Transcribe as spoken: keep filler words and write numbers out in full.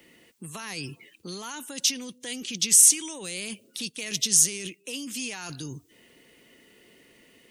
Vai, lava-te no tanque de Siloé, que quer dizer enviado.